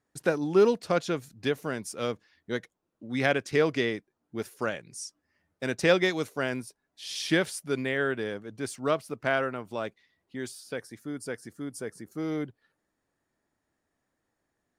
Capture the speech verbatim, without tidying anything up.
It's that little touch of difference of like we had a tailgate with friends, and a tailgate with friends shifts the narrative. It disrupts the pattern of like, here's sexy food, sexy food, sexy food.